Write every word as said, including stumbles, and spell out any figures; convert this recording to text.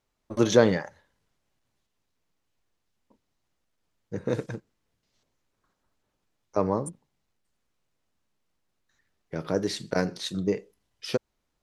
Kaldıracaksın yani. Tamam. Ya kardeşim ben şimdi